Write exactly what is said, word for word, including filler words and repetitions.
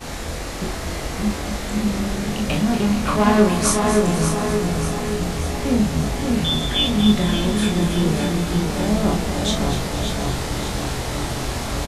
and inquiries came down from the